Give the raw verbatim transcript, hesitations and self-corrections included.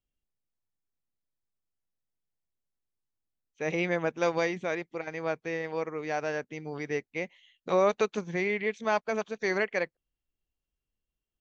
सही में मतलब वही सारी पुरानी बातें वो याद आ जाती है मूवी देख के। तो तो थ्री इडियट्स में आपका सबसे फेवरेट कैरेक्टर?